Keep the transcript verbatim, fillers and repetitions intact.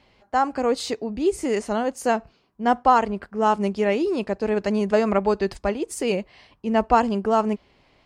Там, короче, убийцей становится напарник главной героини, который вот они вдвоем работают в полиции, и напарник главной